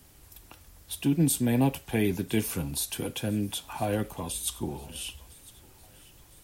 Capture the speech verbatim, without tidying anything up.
Students may not pay the difference to attend higher cost schools.